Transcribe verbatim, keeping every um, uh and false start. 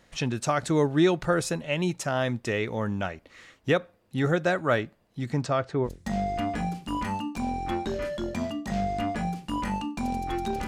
to talk to a real person anytime, day or night. Yep, you heard that right. You can talk to a...